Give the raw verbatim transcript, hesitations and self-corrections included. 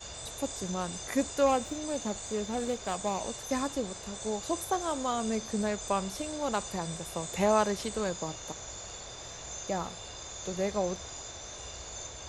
싶었지만 그 또한 식물 잡지에 살릴까봐 어떻게 하지 못하고 속상한 마음에 그날 밤 식물 앞에 앉아서 대화를 시도해보았다. 야, 너 내가 어,